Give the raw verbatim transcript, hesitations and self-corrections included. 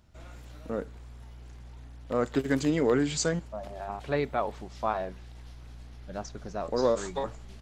Right. Uh, could you continue? What did you say? Oh, yeah, I played Battlefield five, but that's because that was what about free.